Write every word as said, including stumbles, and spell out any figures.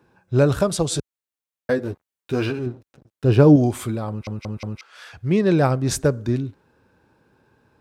لل خمسة وستين هيدا التجوف اللي عم نشوف. مين اللي عم يستبدل